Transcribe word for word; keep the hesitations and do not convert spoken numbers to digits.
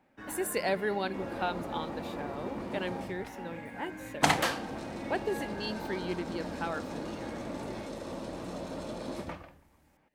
This is to everyone who comes on the show, and I'm curious to know your answer. What does it mean for you to be a powerful leader?